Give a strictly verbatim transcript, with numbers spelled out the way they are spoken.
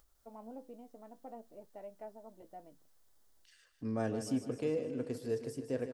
tomamos los fines de semana para estar en casa completamente. Vale, sí, porque lo que sucede es que si te